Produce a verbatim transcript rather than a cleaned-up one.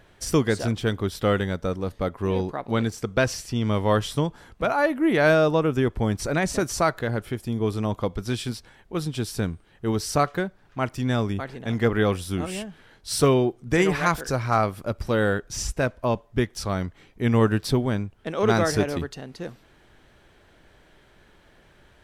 Still get so. Zinchenko starting at that left-back role yeah, when it's the best team of Arsenal. But I agree, I, a lot of their points. And I said Saka had fifteen goals in all competitions. It wasn't just him. It was Saka, Martinelli, Martinelli. and Gabriel Jesus. Oh, yeah. So they have record. to have a player step up big time in order to win. And Odegaard had over ten too.